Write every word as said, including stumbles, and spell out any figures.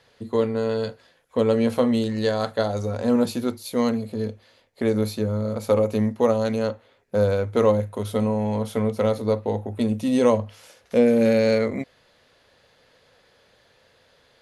con, eh, con la mia famiglia a casa. È una situazione che credo sia, sarà temporanea, eh, però ecco, sono, sono tornato da poco, quindi ti dirò, eh,